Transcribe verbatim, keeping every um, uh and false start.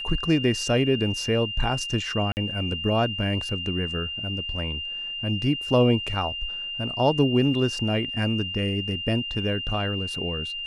Quickly they sighted and sailed past his shrine and the broad banks of the river and the plain, and deep-flowing Calpe, and all the windless night and the day they bent to their tireless oars.